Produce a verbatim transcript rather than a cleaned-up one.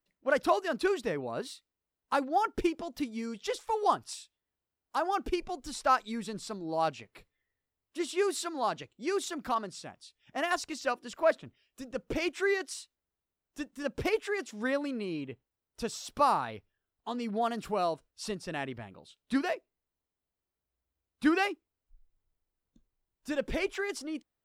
what I told you on Tuesday was, I want people to use, just for once, I want people to start using some logic. Just use some logic. Use some common sense. And ask yourself this question. Did the Patriots, did, did the Patriots really need to spy on the one and twelve Cincinnati Bengals? Do they? Do they? Do the Patriots need